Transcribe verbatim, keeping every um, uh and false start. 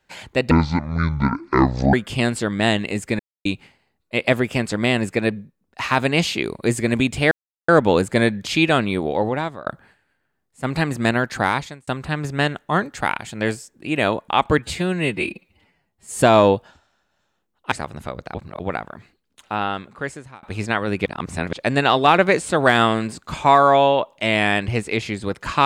That doesn't mean that every cancer man is going to be, every cancer man is going to have an issue, is going to be terrible, is going to cheat on you or whatever. Sometimes men are trash and sometimes men aren't trash. And there's, you know, opportunity. So, I myself on the phone with that, whatever. Um, Chris is hot, but he's not really good. I'm son of a bitch. And then a lot of it surrounds Carl and his issues with Kyle.